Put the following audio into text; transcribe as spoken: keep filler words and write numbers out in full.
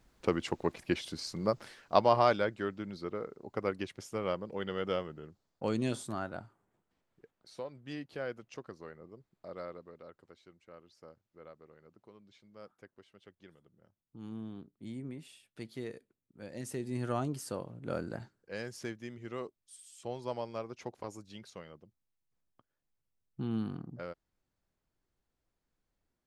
Tabii çok vakit geçti üstünden. Ama hala gördüğün üzere o kadar geçmesine rağmen oynamaya devam ediyorum. Oynuyorsun hala. Son bir iki aydır çok az oynadım. Ara ara böyle arkadaşlarım çağırırsa beraber oynadık. Onun dışında tek başıma çok girmedim ya. Hmm, iyiymiş. Peki e, en sevdiğin hero hangisi o LoL'de? En sevdiğim hero son zamanlarda çok fazla Jinx oynadım. Hmm. Evet.